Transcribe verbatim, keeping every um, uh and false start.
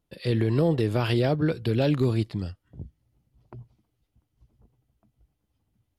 est le nom des variables de l'algorithme.